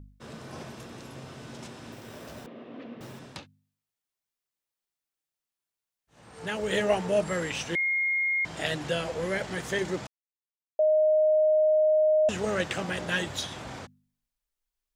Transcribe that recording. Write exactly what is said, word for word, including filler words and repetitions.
Now we're here on Mulberry Street, and uh, we're at my favorite. This is where I come at night.